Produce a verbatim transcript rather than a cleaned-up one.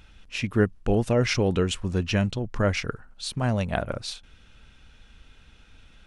She gripped both our shoulders with a gentle pressure, smiling at us.